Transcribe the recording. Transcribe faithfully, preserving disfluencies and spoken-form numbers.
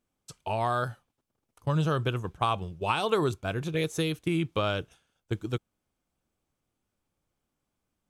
are corners are a bit of a problem. Wilder was better today at safety, but the the